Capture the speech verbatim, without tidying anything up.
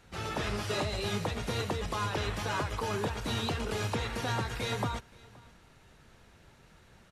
Vente y vente de vareta con la tía Enriqueta que va